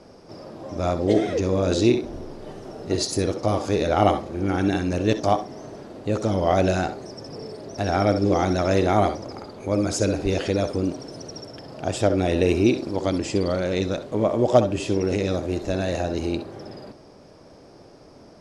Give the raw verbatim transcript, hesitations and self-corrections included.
باب جواز استرقاق العرب، بمعنى أن الرق يقع على العرب وعلى غير العرب، والمسألة فيها خلاف أشرنا إليه، وقد نشير إليه وقد نشير إليه أيضا في ثنايا هذه